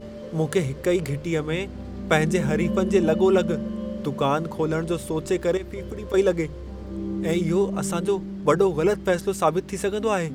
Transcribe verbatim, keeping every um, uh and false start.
मूंखे हिक ई घिटीअ में पंहिंजे हरीफ़नि जे लॻोलॻ दुकान खोलण जो सोचे करे फ़िफ़िड़ी पई लॻे ऐं इहो असां जो वॾो ग़लतु फ़ैसिलो साबितु थी सघंदो आहे।